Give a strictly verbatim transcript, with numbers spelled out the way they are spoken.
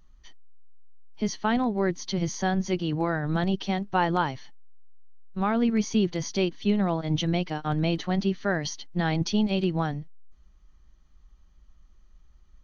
His final words to his son Ziggy were, "Money can't buy life." Marley received a state funeral in Jamaica on May twenty-first, nineteen eighty-one.